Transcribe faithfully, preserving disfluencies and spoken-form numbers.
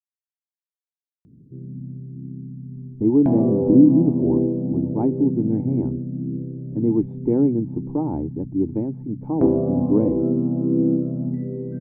They were men in blue uniforms with rifles in their hands, and they were staring in surprise at the advancing columns in gray.